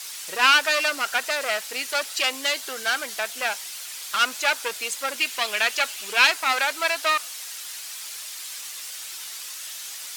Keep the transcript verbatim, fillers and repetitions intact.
राग आयलो म्हाका त्या रेफ्रीचो चेन्नई टुर्नामेंटांतल्या आमच्या प्रतिस्पर्धी पंगडाच्या पुराय फावरात मरे तो.